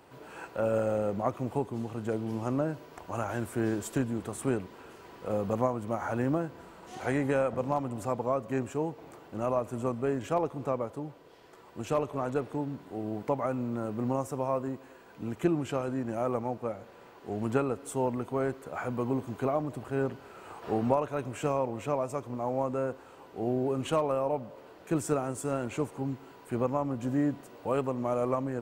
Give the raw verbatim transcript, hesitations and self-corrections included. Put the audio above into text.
معكم اخوكم المخرج يعقوب المهنا، وانا الحين في استوديو تصوير برنامج مع حليمه. الحقيقه برنامج مسابقات جيم شو ينعرض على تلفزيون دبي، ان شاء الله تكونوا تابعتوه وان شاء الله يكون عجبكم. وطبعا بالمناسبه هذه لكل مشاهديني على موقع ومجله صور الكويت احب اقول لكم كل عام وانتم بخير ومبارك عليكم الشهر، وان شاء الله عساكم من عواده، وان شاء الله يا رب كل سنه عن سنه نشوفكم في برنامج جديد وايضا مع الاعلاميه